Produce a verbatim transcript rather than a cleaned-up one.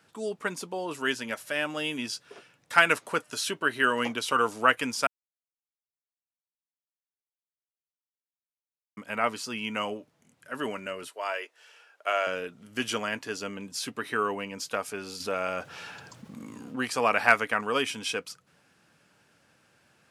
school principal, is raising a family, and he's kind of quit the superheroing to sort of reconcile. And obviously, you know, everyone knows why uh, vigilantism and superheroing and stuff is uh, wreaks a lot of havoc on relationships.